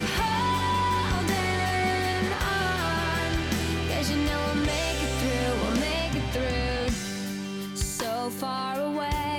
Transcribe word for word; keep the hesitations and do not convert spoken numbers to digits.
holding on, 'cause you know we'll make it through, we'll make it through. So far away,